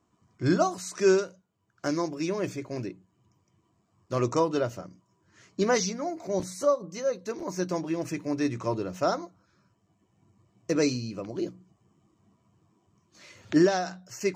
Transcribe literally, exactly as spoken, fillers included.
Lorsque un embryon est fécondé dans le corps de la femme, imaginons qu'on sort directement cet embryon fécondé du corps de la femme, eh ben il va mourir. La fécondation